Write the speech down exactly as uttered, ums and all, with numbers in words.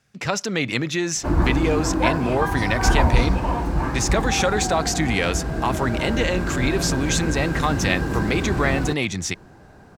Custom-made images, videos, and more for your next campaign? Discover Shutterstock Studios, offering end-to-end creative solutions and content for major brands and agencies.